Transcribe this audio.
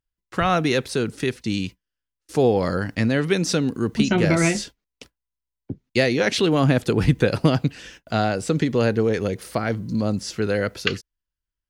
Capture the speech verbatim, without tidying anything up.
probably be episode fifty-four, and there have been some repeat guests. Right. Yeah, you actually won't have to wait that long. Uh, some people had to wait like five months for their episodes.